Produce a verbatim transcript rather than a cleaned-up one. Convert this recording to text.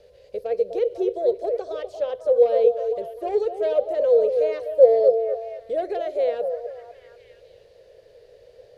If I could get people to put the hot shots away and fill the crowd pen only half full, you're going to have